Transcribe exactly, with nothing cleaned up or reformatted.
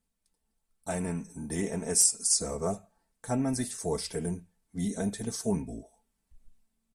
Einen D N S-Server kann man sich vorstellen wie ein Telefonbuch.